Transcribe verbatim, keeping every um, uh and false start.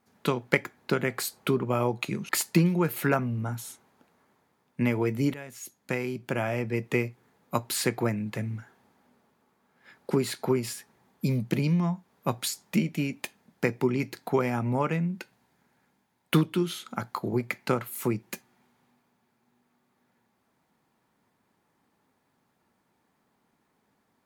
to pectorex turba ocius, extingue flammas, nevedira spei praevete obsequentem, quis quis imprimo obstitit pepulitque amorent, tutus ac victor fuit.